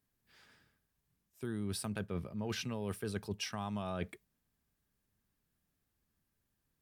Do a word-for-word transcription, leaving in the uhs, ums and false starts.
through some type of emotional or physical trauma, like